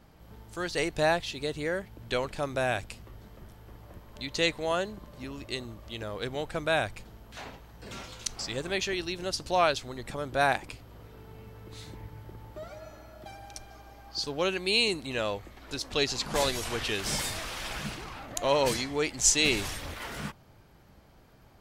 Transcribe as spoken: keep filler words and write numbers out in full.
First eight packs you get here, don't come back. You take one, you and you know it won't come back. So you have to make sure you leave enough supplies for when you're coming back. So what did it mean, you know, this place is crawling with witches? Oh, you wait and see.